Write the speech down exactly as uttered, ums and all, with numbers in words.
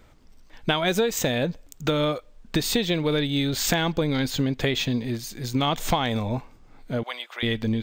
Now, as I said, the decision whether to use sampling or instrumentation is, is not final uh, when you create the new